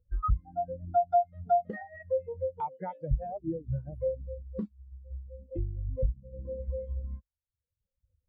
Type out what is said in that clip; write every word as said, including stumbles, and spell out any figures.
I've got to have your love.